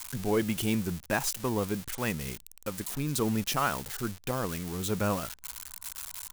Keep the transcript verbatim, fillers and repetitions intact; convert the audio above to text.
Boy became the best beloved playmate of the Queen's only child, her darling Rosabella.